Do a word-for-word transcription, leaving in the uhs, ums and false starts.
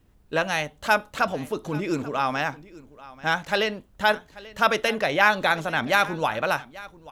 แล้วไงถ้าถ้าผมฝึกคุณที่อื่นคุณเอาไหมฮะถ้าเล่นถ้าถ้าไปเต้นไก่ย่างกลางสนามหญ้าคุณไหวปะล่ะ